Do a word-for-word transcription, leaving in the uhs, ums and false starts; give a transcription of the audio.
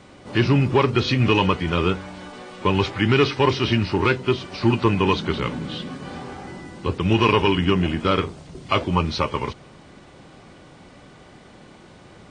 És un quart de cinc de la matinada quan les primeres forces insurrectes surten de les casernes. La temuda rebel·lió militar ha començat a Barcelona.